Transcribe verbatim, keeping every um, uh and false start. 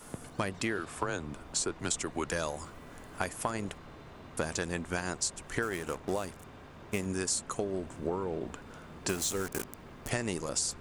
My dear friend, said Mister Woodell, I find that an advanced period of life in this cold world, deserted, penniless,